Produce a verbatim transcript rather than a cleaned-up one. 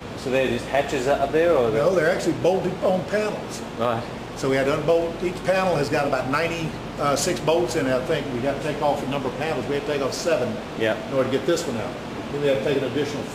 So they're just hatches up there, or? No, they're actually bolted on panels. Right. So we had to unbolt. Each panel has got about ninety-six bolts in it. I think we got to take off a number of panels. We had to take off seven. Yeah. In order to get this one out. Then we had to take an additional